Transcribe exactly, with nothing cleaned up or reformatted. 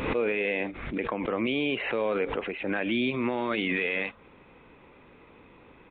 de, de compromiso, de profesionalismo y de